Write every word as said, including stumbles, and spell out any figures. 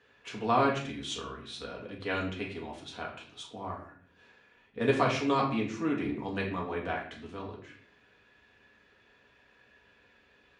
"'To oblige to you, sir," he said, again taking off his hat to the squire. "And if I shall not be intruding, I'll make my way back to the village."